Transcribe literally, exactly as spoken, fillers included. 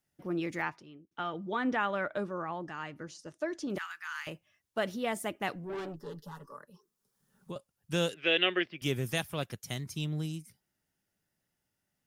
when you're drafting a one dollar overall guy versus a thirteen dollar guy, but he has like that one good category. Well, the the numbers you give, is that for like a ten team league?